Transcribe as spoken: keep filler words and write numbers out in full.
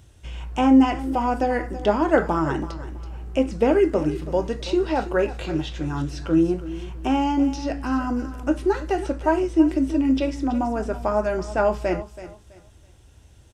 And that father-daughter bond. It's very believable. The two have great chemistry on screen, and um, it's not that surprising considering Jason Momoa is a father himself, and